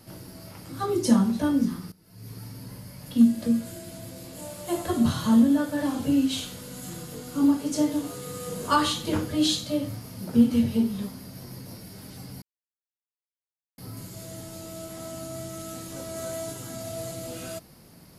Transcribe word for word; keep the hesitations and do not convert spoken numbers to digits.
আমি জানতাম না, কিন্তু একটা ভালো লাগার আবেশ আমাকে যেন আষ্টে পৃষ্ঠে বেঁধে ফেলল।